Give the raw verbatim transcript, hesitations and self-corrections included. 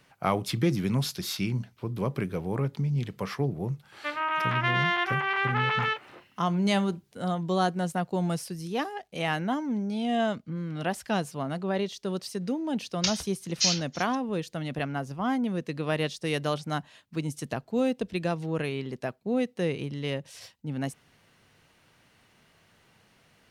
А у тебя девяносто семь. Вот два приговора отменили. Пошел вон. Так, так, примерно. А у меня вот э, была одна знакомая судья, и она мне м, рассказывала. Она говорит, что вот все думают, что у нас есть телефонное право, и что мне прям названивают, и говорят, что я должна вынести такой-то приговор, или такой-то, или не выносить.